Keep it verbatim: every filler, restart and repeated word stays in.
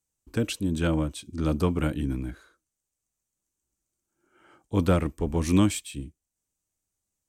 skutecznie działać dla dobra innych. O dar pobożności